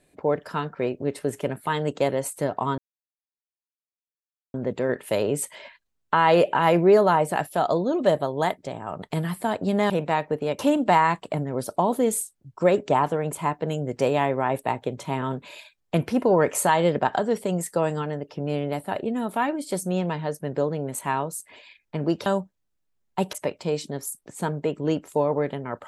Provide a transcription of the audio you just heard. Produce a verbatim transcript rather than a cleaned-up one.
poured concrete, which was going to finally get us to on the dirt phase, I I realized I felt a little bit of a letdown. And I thought, you know, I came back with you. I came back and there was all this great gatherings happening the day I arrived back in town. And people were excited about other things going on in the community. I thought, you know, if I was just me and my husband building this house and we go expectation of some big leap forward in our